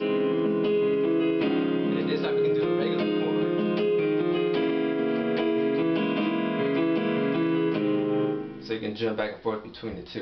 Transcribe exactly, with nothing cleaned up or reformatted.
And this time we can do the regular chord. So you can jump back and forth between the two.